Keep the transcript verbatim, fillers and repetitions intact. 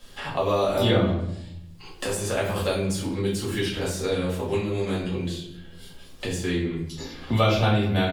Aber ähm, ja. das ist einfach dann zu, mit zu viel Stress äh, verbunden im Moment und deswegen. Und wahrscheinlich merkt